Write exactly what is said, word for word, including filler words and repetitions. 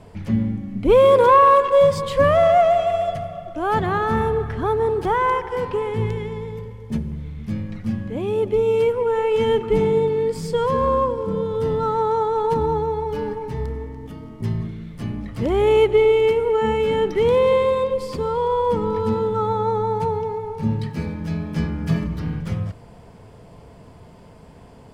Been on this train, but I'm coming back again. Baby, where you been so long? Baby, where you been so long?